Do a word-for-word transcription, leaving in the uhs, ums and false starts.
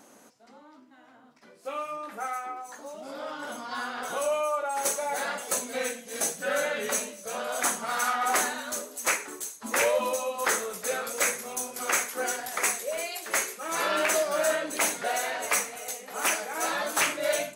Somehow, somehow, Lord, I got to make this journey somehow. Oh, the devil's on my track. I'm really bad. I got to make